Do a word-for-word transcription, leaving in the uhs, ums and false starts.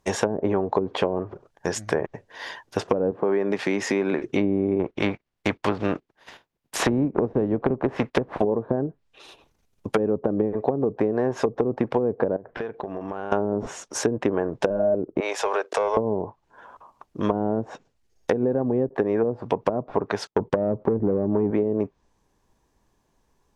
esa y un colchón. Este, entonces para él fue bien difícil y, y, y pues n- sí, o sea, yo creo que sí te forjan, pero también cuando tienes otro tipo de carácter como más sentimental y sobre todo más, él era muy atenido a su papá porque su papá pues le va muy bien y